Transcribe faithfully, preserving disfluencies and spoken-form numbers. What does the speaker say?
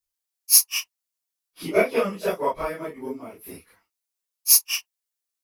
Gima kelo michako apaya maduong' mar Thika.